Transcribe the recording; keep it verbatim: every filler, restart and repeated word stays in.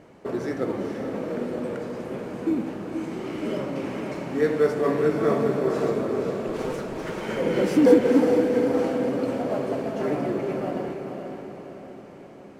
इसी तरह ये प्रेस कॉन्फ्रेंस में आपने